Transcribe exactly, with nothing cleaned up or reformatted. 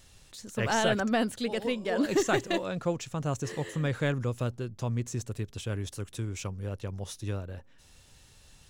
som exakt. Är den här mänskliga triggern. Och, och, exakt, och en coach är fantastisk. Och för mig själv då, för att ta mitt sista tips, så är det ju struktur som gör att jag måste göra det